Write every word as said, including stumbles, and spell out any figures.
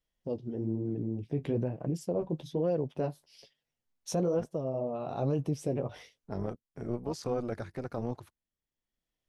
طب من من الفكر ده انا لسه بقى كنت صغير وبتاع. ثانوي يا اسطى، عملت ايه في ثانوي؟ عمل بص، هقول لك احكي لك عن موقف